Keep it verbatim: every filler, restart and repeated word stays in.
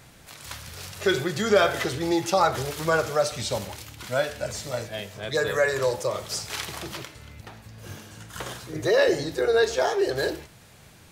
Because we do that because we need time, because we might have to rescue someone, right? That's right. Hey, that's you gotta it. be ready at all times. Danny, you're doing a nice job here, man.